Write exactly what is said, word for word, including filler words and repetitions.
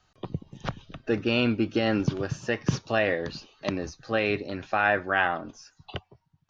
The game begins with six players and is played in five rounds.